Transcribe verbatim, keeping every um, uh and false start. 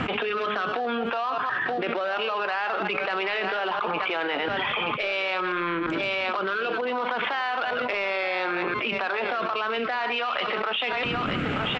estuvimos a punto de poder lograr dictaminar en todas las comisiones. Eh, eh, cuando no lo pudimos hacer eh, y perdió estado parlamentario, este proyecto, este proyecto